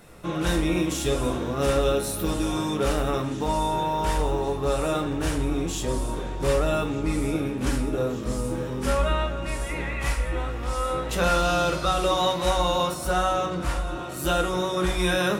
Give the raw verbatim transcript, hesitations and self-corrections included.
نمیشه از تو دورم، باورم نمیشه، دارم میمیرم. کربلا واسم ضروریه،